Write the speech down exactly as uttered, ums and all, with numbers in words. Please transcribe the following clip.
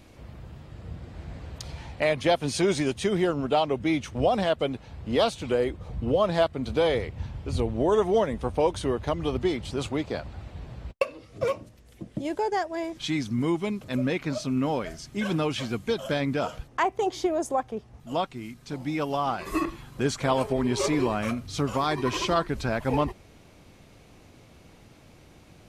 And Jeff and Susie, the two here in Redondo Beach, one happened yesterday, one happened today. This is a word of warning for folks who are coming to the beach this weekend. You go that way. She's moving and making some noise, even though she's a bit banged up. I think she was lucky. Lucky to be alive. This California sea lion survived a shark attack a month